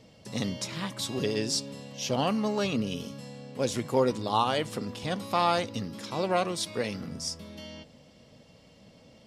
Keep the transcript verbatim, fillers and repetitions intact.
and tax whiz Sean Mullaney was recorded live from Camp Fi in Colorado Springs.